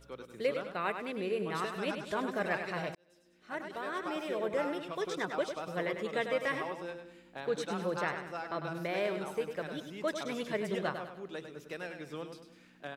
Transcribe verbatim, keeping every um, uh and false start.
फ्लिपकार्ट ने मेरे नाक में दम कर रखा है। हर बार मेरे ऑर्डर में कुछ न कुछ गलत ही कर देता है। कुछ भी हो जाए, अब मैं उनसे कभी कुछ नहीं खरीदूंगा।